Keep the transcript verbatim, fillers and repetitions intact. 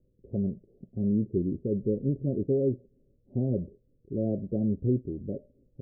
comments on YouTube. He said the internet has always had loud, dumb people, but